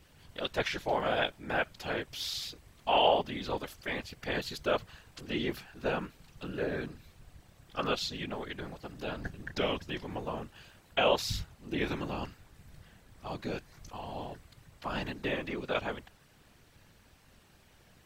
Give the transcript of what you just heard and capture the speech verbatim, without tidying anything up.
you know, texture format, map types, all these other fancy fancy stuff, leave them alone. Unless you know what you're doing with them, then don't leave them alone. Else, leave them alone. All good. All fine and dandy without having